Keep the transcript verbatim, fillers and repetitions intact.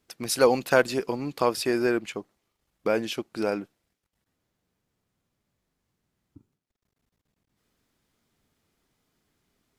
Mesela onu tercih, onu tavsiye ederim çok. Bence çok güzeldi.